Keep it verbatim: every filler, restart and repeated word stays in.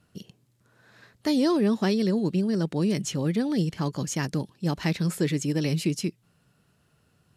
但也有人怀疑刘武斌为了博眼球扔了一条狗下洞，要拍成四十集的连续剧。